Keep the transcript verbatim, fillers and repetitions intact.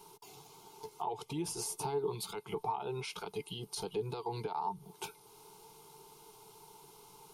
Auch dies ist Teil unserer globalen Strategie zur Linderung der Armut.